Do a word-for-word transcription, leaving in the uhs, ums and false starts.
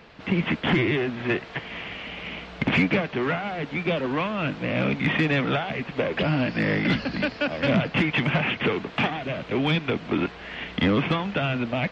teach the kids that if you got to ride, you got to run, man. When you see them lights back behind there, you, you, I, I teach them how to throw the pot out the window. But, you know, sometimes in my